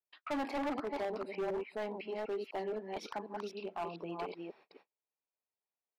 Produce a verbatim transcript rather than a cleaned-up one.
From a technical point of view, we find P three standard as completely outdated.